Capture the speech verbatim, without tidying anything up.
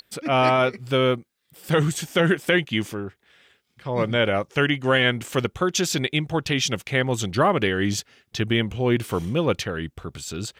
Uh, the th- th- thank you for calling that out. thirty grand for the purchase and importation of camels and dromedaries to be employed for military purposes.